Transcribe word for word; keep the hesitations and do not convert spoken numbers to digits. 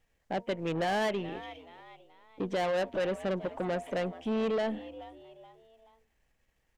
a terminar y, y ya voy a poder estar un poco más tranquila.